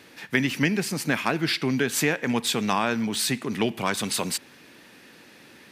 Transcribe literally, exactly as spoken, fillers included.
wenn ich mindestens eine halbe Stunde sehr emotionalen Musik und Lobpreis und sonst